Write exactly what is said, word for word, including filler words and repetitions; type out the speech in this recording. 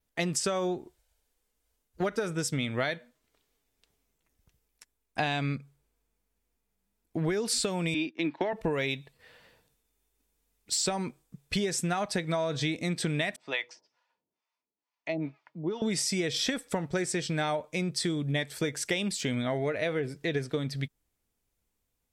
And so what does this mean, right? Um, will Sony incorporate some P S Now technology into Netflix? And will we see a shift from PlayStation Now into Netflix game streaming or whatever it is going to be?